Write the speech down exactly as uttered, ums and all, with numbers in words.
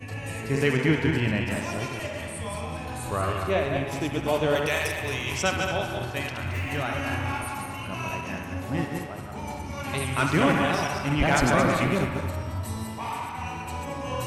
Because they would do a D N A test, right? Right. Yeah, and you'd sleep with all their identically, except with multiple things. You're like, no, but I can't win. I'm doing this, and you got to